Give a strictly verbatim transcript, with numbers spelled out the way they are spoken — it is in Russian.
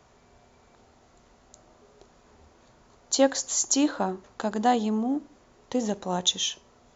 текст стиха когда ему ты заплачешь